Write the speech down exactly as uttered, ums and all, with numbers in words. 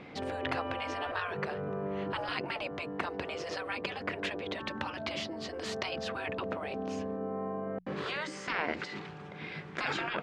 food companies in America, and like many big companies is a regular contributor to politicians in the states where it operates. You said that you're not